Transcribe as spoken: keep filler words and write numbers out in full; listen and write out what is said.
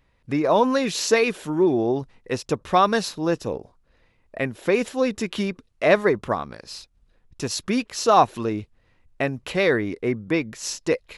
The only safe rule is to promise little, and faithfully to keep every promise, to speak softly, and carry a big stick.